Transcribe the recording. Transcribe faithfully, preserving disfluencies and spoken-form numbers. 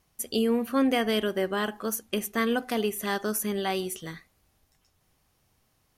Y un fondeadero de barcos están localizados en la isla.